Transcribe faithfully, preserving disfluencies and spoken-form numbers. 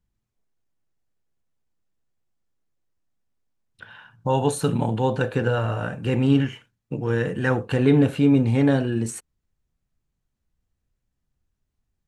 هو بص الموضوع ده كده جميل، ولو اتكلمنا فيه من هنا